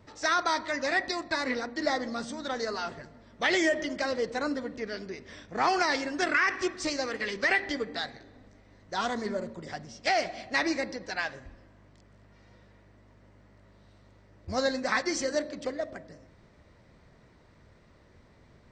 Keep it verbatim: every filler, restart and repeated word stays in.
சஹாபாக்கள் விரட்டி விட்டார்கள் அப்துல்லா பின் மஸ்ஊத் ரலியல்லாஹு அன்ஹு. வழிகேட்டின் கதவை திறந்து விட்டீர்கள் என்று ரவுனா இருந்து ராத்திப் செய்தவர்களை விரட்டி விட்டார்கள். தாரமில் வரக்கூடிய ஹதீஸ். ஏ நபி கற்றுத் தராதது. முதல் இந்த ஹதீஸ் எதற்கு சொல்லப்பட்டது?